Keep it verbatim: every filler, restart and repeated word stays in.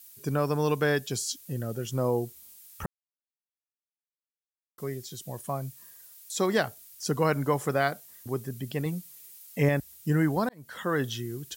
to know them a little bit. Just, you know, there's no, it's just more fun. So yeah, so go ahead and go for that with the beginning. And, you know, we want to encourage you to